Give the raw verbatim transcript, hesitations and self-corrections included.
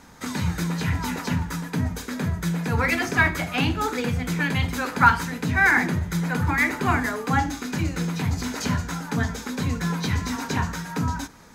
So we're going to start to angle these and turn them into a cross return. So corner to corner, one, two, cha-cha-cha, one, two, cha-cha-cha.